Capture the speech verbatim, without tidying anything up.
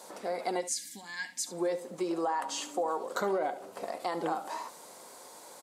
Okay, and it's flat with the latch forward. Correct. Okay, and up.